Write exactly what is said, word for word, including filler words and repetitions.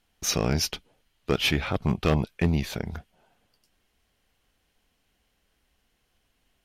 Sized, but she hadn't done anything.